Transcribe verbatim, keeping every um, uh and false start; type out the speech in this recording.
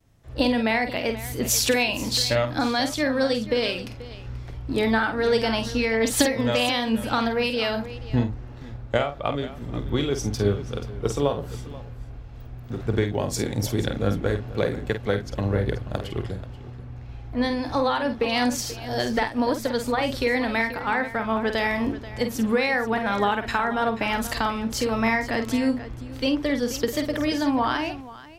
In America, it's it's strange. Yeah. Unless you're really big, you're not really going to hear certain no. bands on the radio. Hmm. Yeah, I mean, we listen to, there's a lot of the, the big ones in, in Sweden, and they play, get played on radio, absolutely. And then a lot of bands uh, that most of us like here in America are from over there, and it's rare when a lot of power metal bands come to America. Do you think there's a specific reason why?